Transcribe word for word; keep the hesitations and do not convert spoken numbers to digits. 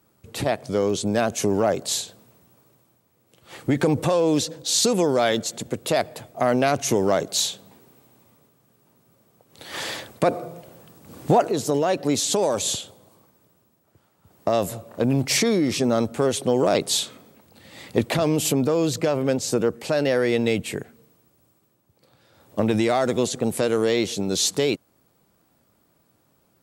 Protect those natural rights. We compose civil rights to protect our natural rights. But what is the likely source of an intrusion on personal rights? It comes from those governments that are plenary in nature. Under the Articles of Confederation, the state